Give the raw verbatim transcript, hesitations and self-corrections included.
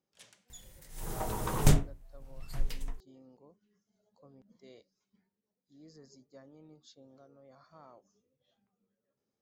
gatabo hari ingingo Komite yize zijyanye n inshingano yahawe